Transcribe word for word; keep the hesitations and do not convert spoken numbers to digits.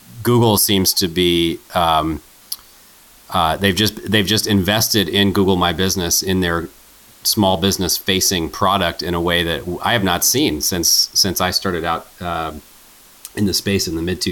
Google seems to be um, uh, they've just they've just invested in Google My Business in their small business facing product in a way that I have not seen since since I started out uh, in the space in the mid two